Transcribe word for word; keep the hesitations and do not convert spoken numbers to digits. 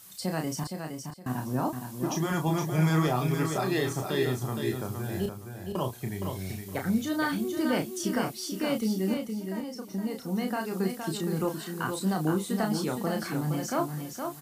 부채가 되자, 부채가 되자, 알아고요. 그 주변에 보면 공매로 양주를 싸게 샀다 이런 사람들이 있던데 이건 어떻게 되죠? 양주나 핸드백, 지갑, 시계 등등을 등등을 해서 국내 도매 가격을 기준으로 압수나 몰수 당시 여건을 감안해서